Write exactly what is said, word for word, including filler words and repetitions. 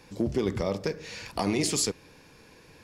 kupili karte, a nisu se